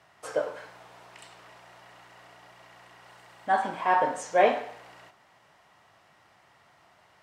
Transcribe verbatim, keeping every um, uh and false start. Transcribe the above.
scope. Nothing happens, right?